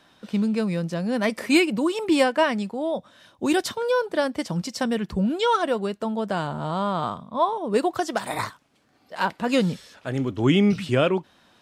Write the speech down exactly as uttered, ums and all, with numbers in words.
김은경 위원장은 아니 그 얘기 노인 비하가 아니고 오히려 청년들한테 정치 참여를 독려하려고 했던 거다. 어, 왜곡하지 말아라. 아, 박 의원님. 아니 뭐 노인 비하로